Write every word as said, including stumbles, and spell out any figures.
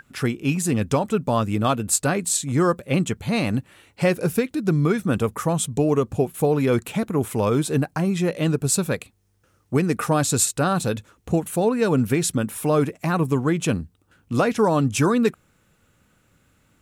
Monetary easing adopted by the United States, Europe and Japan have affected the movement of cross-border portfolio capital flows in Asia and the Pacific. When the crisis started, portfolio investment flowed out of the region. Later on during the